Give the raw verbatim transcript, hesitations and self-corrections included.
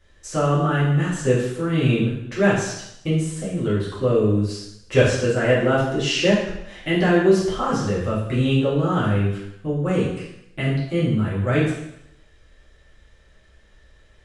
saw my massive frame dressed in sailor's clothes, just as I had left the ship, and I was positive of being alive, awake, and in my right